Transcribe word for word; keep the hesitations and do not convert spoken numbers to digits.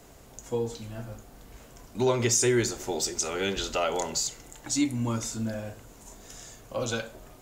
Falls me never. The longest series of fall scenes, though, I only just die once. It's even worse than, uh, what was it?